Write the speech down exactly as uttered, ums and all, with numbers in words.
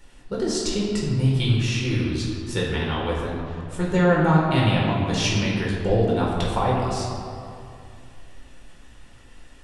"Let us take to making shoes," said Manawyddan, "for there are not any among the shoemakers bold enough to fight us."